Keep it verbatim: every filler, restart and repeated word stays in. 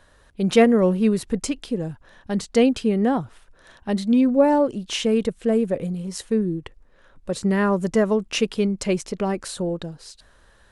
In general he was particular and dainty enough, and knew well each shade of flavour in his food, but now the devilled chicken tasted like sawdust.